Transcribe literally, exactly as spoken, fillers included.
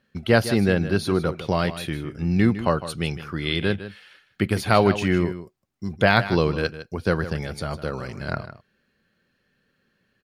I'm guessing then this would apply to new parts being created, because how would you backload it with everything that's out there right now?